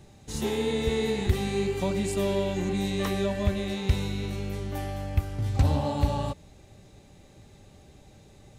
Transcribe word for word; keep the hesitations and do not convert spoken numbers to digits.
거기서 우리 영원히